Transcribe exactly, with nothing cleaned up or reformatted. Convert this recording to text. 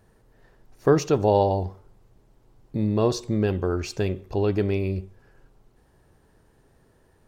First of all, most members think polygamy